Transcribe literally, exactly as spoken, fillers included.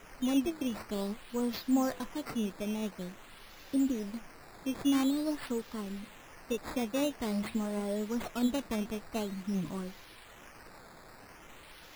Monte Cristo was more affectionate than ever. Indeed, his manner was so kind that several times morale was on the point of telling him off.